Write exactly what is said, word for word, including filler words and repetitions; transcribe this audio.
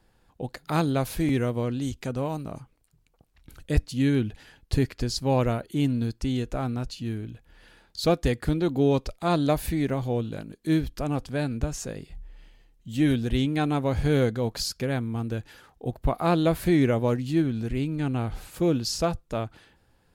och alla fyra var likadana. Ett hjul tycktes vara inuti ett annat hjul, så att det kunde gå åt alla fyra hållen utan att vända sig. Hjulringarna var höga och skrämmande, och på alla fyra var hjulringarna fullsatta